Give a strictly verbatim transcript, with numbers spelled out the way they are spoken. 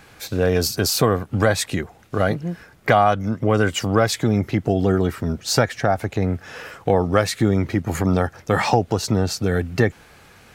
today is, is sort of rescue, right? Mm-hmm. God, whether it's rescuing people literally from sex trafficking or rescuing people from their, their hopelessness, their addiction,